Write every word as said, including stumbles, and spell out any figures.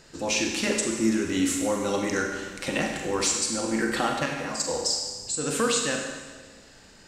I'll shoot kits with either the four millimeter Connect or six millimeter contact outsoles. So the first step